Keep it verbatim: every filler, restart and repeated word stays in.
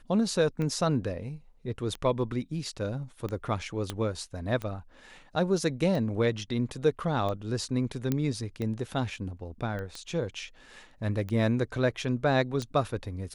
On a certain Sunday, it was probably Easter, for the crush was worse than ever, I was again wedged into the crowd listening to the music in the fashionable Paris church, and again the collection bag was buffeting its